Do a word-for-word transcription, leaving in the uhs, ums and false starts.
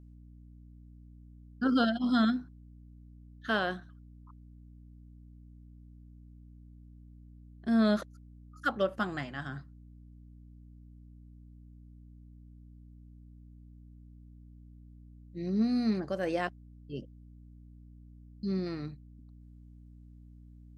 อะฮะอะฮะค่ะเออขับรถฝั่งไหนนะคะอืมมันก็จะยากอีกอืม